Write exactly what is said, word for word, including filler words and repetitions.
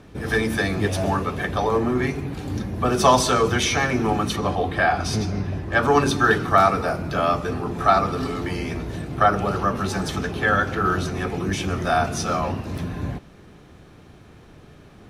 If anything, it's more of a Piccolo movie, but it's also, there's shining moments for the whole cast. Mm-hmm. Everyone is very proud of that dub, and we're proud of the movie and proud of what it represents for the characters and the evolution of that. So